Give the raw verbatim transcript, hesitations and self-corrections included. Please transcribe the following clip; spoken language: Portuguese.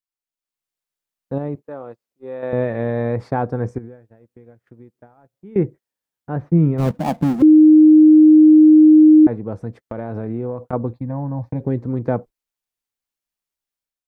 É, então, acho que é, é chato, né? Você viajar e pegar chuva e tal. Aqui, assim, ó, tá, de bastante praias ali, eu acabo que não, não frequento muita